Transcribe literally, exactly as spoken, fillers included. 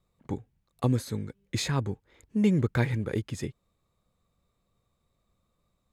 ꯑꯃꯁꯨꯡ ꯏꯁꯥꯕꯨ ꯅꯤꯡꯕ ꯀꯥꯏꯍꯟꯕ ꯑꯩ ꯀꯤꯖꯩ꯫